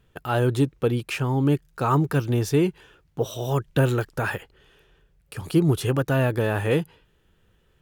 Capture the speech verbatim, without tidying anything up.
आयोजित परीक्षाओं में काम करने से बहुत डर लगता है क्योंकि मुझे बताया गया है